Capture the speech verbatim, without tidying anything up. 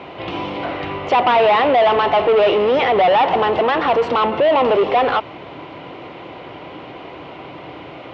Capaian dalam mata kuliah ini adalah teman-teman harus mampu memberikan